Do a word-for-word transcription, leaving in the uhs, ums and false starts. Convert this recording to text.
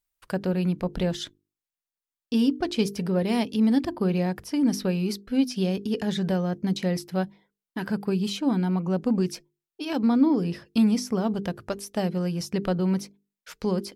в который не попрёшь. И, по чести говоря, именно такой реакции на свою исповедь я и ожидала от начальства. А какой еще она могла бы быть? Я обманула их и не слабо так подставила, если подумать. Вплоть